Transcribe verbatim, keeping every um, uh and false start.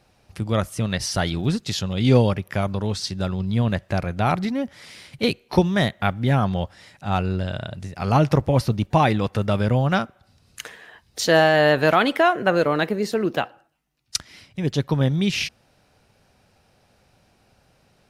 configurazione Soyuz, ci sono io, Riccardo Rossi dall'Unione Terre d'Argine, e con me abbiamo al, all'altro posto di pilot da Verona c'è Veronica da Verona che vi saluta. Invece come mission